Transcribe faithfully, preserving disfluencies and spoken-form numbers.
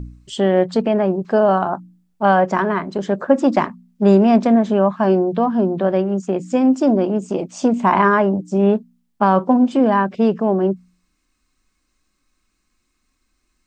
是这边的一个呃展览，就是科技展，里面真的是有很多很多的一些先进的一些器材啊，以及呃工具啊，可以给我们